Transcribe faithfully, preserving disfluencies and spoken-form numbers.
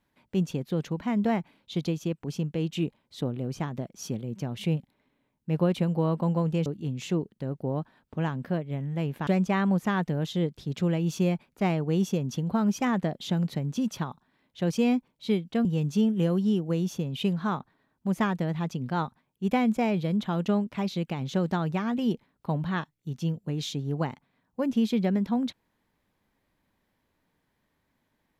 并且做出判断，是这些不幸悲剧所留下的血泪教训。美国全国公共电视引述德国普朗克人类法专家穆萨德士提出了一些在危险情况下的生存技巧。首先是睁眼睛留意危险讯号。穆萨德他警告，一旦在人潮中开始感受到压力，恐怕已经为时已晚。问题是人们通常